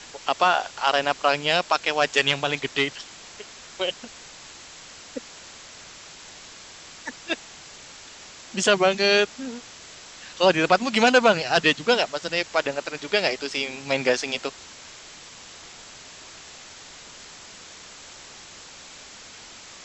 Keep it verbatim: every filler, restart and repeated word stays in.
apa arena perangnya pakai wajan yang paling gede itu. Bisa banget. Kalau di tempatmu gimana bang? Ada juga nggak? Maksudnya pada ngetren juga nggak itu si main gasing itu?